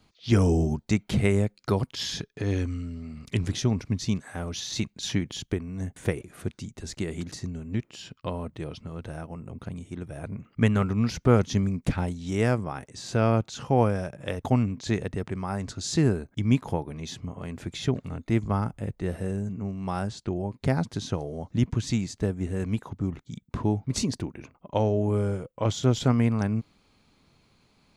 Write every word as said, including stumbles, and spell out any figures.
Jo, det kan jeg godt. Øhm, infektionsmedicin er jo sindssygt spændende fag, fordi der sker hele tiden noget nyt, og det er også noget, der er rundt omkring i hele verden. Men når du nu spørger til min karrierevej, så tror jeg, at grunden til, at jeg blev meget interesseret i mikroorganismer og infektioner, det var, at jeg havde nogle meget store kærestesorger, lige præcis da vi havde mikrobiologi på medicinstudiet. Og, øh, og så som en eller anden